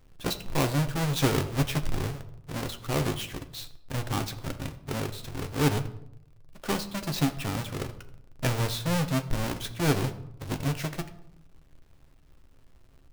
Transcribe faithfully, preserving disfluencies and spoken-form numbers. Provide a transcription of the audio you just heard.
just pausing to observe the trickier, the most crowded streets, and consequently the most to be avoided, he crossed into Saint John's Road, and was soon deep in the obscurity of the intricate